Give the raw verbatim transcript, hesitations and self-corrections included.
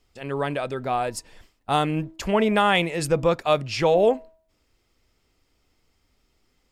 and to run to other gods. Um, twenty-nine is the book of Joel.